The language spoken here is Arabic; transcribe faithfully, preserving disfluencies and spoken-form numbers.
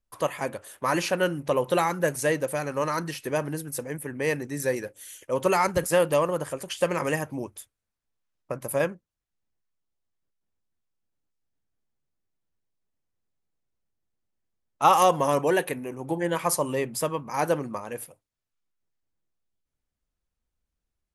اكتر حاجه معلش، انا انت لو طلع عندك زايده فعلا، وانا عندي اشتباه بنسبه سبعين في المية ان دي زايده، لو طلع عندك زايده وانا ما دخلتكش تعمل عمليه هتموت. فانت فاهم. اه اه، ما انا بقول لك ان الهجوم هنا حصل ليه بسبب عدم المعرفه.